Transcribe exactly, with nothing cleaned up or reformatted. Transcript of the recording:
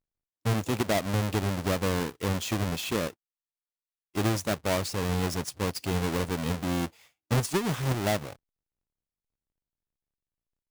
when you think about men getting together and shooting the shit, it is that bar setting, it is that sports game or whatever it may be, and it's very high level.